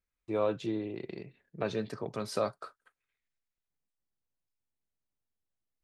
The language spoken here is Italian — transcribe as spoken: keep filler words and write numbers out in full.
di oggi la gente compra un sacco.